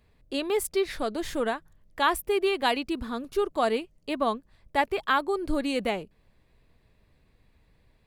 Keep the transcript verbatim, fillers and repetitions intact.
এমএসটির সদস্যরা কাস্তে দিয়ে গাড়িটি ভাঙচুর করে এবং তাতে আগুন ধরিয়ে দেয়।